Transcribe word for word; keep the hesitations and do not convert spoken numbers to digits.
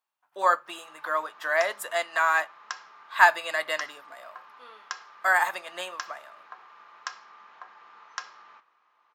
or being the girl with dreads and not having an identity of my own. Mm. Or having a name of my own.